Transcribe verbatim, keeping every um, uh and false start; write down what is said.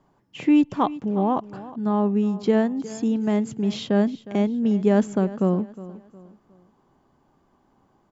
TreeTop Walk, Norwegian Seamen's Mission and Media Circle